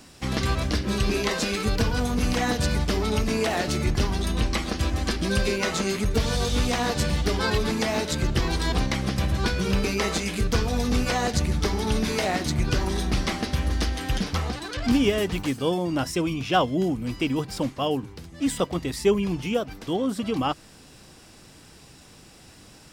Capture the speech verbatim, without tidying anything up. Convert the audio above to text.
Ninguém é digdom, me é digdom, me é digdom. Ninguém é digdom, me é digdom, me é digdom. Ninguém é digdom, me é digdom, me é digdom. Mié Digdom nasceu em Jaú, no interior de São Paulo. Isso aconteceu em um dia doze de março.